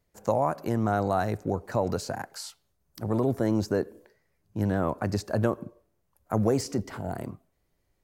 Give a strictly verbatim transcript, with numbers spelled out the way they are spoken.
thought in my life were cul-de-sacs. There were little things that, you know, I just, I don't, I wasted time.